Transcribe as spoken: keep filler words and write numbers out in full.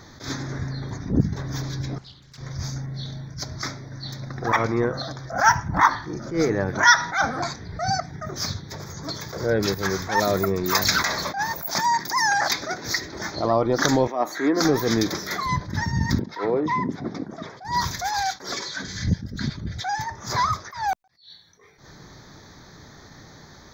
रानियाँ नीचे ही लग रही है मेरे Laurinha aí, ó. A Laurinha tomou vacina, meus amigos, hoje.